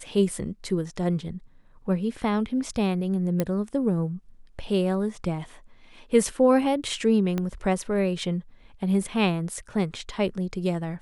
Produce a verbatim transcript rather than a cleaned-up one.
hastened to his dungeon, where he found him standing in the middle of the room, pale as death, his forehead streaming with perspiration, and his hands clenched tightly together.